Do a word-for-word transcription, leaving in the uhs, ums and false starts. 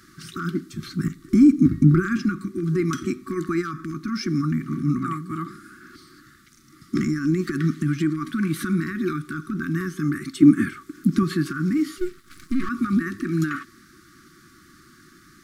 Stavit ću sve. I brašno, ovdje ima koliko ja potrošim, onoliko. Ja nikad u životu nisam merila, tako da ne znam reći meru. To se zamesi i odmah metem na